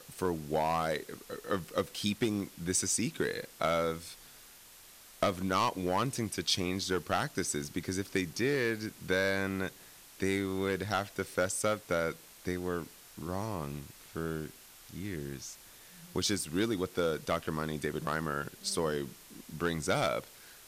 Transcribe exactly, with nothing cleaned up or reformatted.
for why of, of keeping this a secret, of of not wanting to change their practices, because if they did, then they would have to fess up that they were wrong for years, which is really what the Doctor Money, David Reimer story brings up.